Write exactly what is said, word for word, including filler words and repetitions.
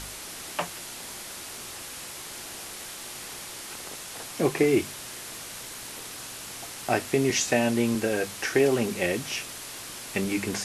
Okay, I finished sanding the trailing edge, and you can see